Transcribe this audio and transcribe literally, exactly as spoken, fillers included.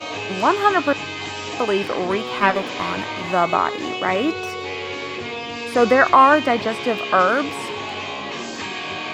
one hundred percent believe wreak havoc on the body, right? So there are digestive herbs